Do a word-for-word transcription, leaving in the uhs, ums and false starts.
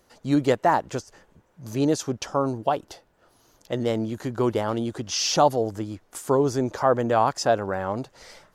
you would get that. Just Venus would turn white. And then you could go down and you could shovel the frozen carbon dioxide around